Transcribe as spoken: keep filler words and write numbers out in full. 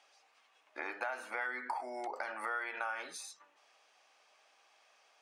That's very cool and very nice.